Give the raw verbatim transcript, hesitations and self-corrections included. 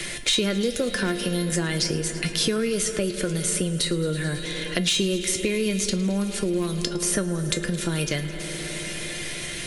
She had little carking anxieties, a curious faithfulness seemed to rule her, and she experienced a mournful want of someone to confide in.